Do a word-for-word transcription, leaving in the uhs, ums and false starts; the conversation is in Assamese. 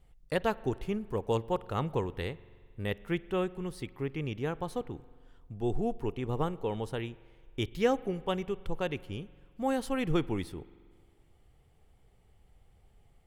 এটা কঠিন প্ৰকল্পত কাম কৰোঁতে নেতৃত্বই কোনো স্বীকৃতি নিদিয়াৰ পাছতো বহু প্ৰতিভাৱান কৰ্মচাৰী এতিয়াও কোম্পানীটোত থকা দেখি মই আচৰিত হৈ পৰিছোঁ।